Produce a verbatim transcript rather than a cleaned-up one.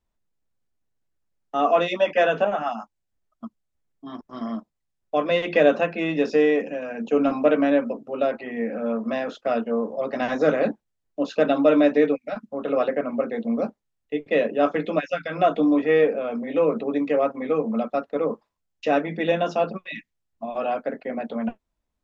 हाँ, और ये मैं कह रहा था ना, हाँ। हम्म हम्म, हम्म। और मैं ये कह रहा था कि जैसे अ, जो नंबर मैंने ब- बोला कि अ, मैं उसका जो ऑर्गेनाइजर है उसका नंबर मैं दे दूंगा, होटल वाले का नंबर दे दूंगा। ठीक है, या फिर तुम ऐसा करना, तुम मुझे अ, मिलो, दो दिन के बाद मिलो, मुलाकात करो, चाय भी पी लेना साथ में, और आकर के मैं तुम्हें